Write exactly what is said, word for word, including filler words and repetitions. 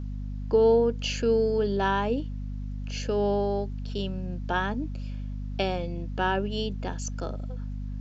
Gochujang Cheo Kim Ban and Barry Desker